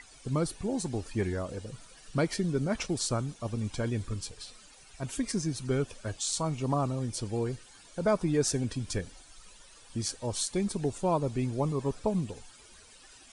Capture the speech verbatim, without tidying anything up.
The most plausible theory, however, makes him the natural son of an Italian princess, and fixes his birth at San Germano in Savoy about the year seventeen ten, his ostensible father being one Rotondo.